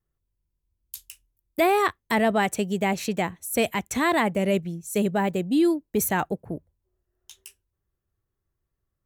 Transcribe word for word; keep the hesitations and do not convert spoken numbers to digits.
Ɗaya a raba ta gida shida sai a tara da rabi zai ba da biyu bisa uku.